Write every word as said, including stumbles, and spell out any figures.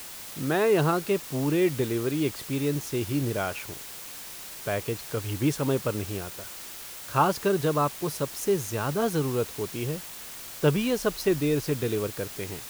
मैं यहाँ के पूरे डिलीवरी एक्सपीरियंस से ही निराश हूँ। पैकेज कभी भी समय पर नहीं आता, खासकर जब आपको सबसे ज़्यादा ज़रूरत होती है, तभी ये सबसे देर से डिलीवर करते हैं।